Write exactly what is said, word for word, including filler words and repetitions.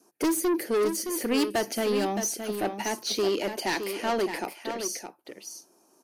This includes three battalions of Apache attack helicopters.